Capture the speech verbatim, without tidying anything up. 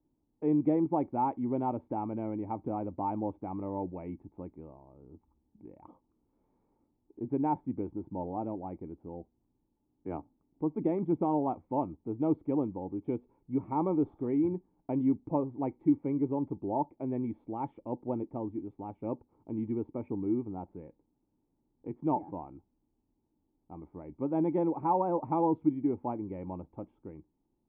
in games like that, you run out of stamina and you have to either buy more stamina or wait. It's like, oh, yeah. It's a nasty business model. I don't like it at all. Yeah. Plus, the games just aren't all that fun. There's no skill involved. It's just, you hammer the screen and you put, like, two fingers on to block, and then you slash up when it tells you to slash up, and you do a special move, and that's it. It's not yeah. fun, I'm afraid. But then again, how el- how else would you do a fighting game on a touch screen?